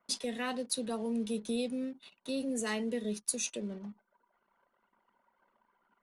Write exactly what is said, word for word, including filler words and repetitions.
sich geradezu darum gegeben, gegen seinen Bericht zu stimmen.